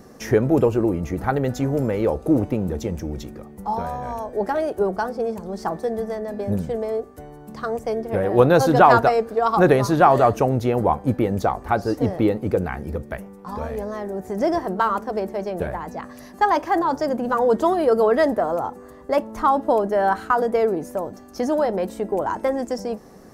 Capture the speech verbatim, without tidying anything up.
全部都是露营区，它那边几乎没有固定的建筑物几个。哦，对，我刚我刚心里想说，小镇就在那边，嗯、去那边。Town Center， 对我那是绕到，那等于是绕到中间往一边找，它是一边一个南一个北。哦，原来如此，这个很棒啊，特别推荐给大家。再来看到这个地方，我终于有个我认得了 ，Lake Taupo 的 Holiday Resort， 其实我也没去过啦，但是这是